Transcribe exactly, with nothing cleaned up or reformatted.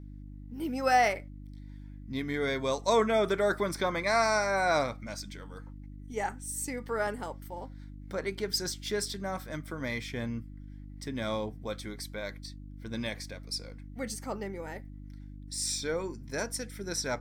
Nimue! Nimue will, oh no, the Dark One's coming, ah! Message over. Yeah, super unhelpful. But it gives us just enough information to know what to expect for the next episode. Which is called Nimue. So, that's it for this episode.